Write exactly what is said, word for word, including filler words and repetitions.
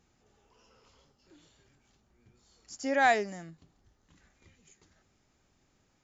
стиральным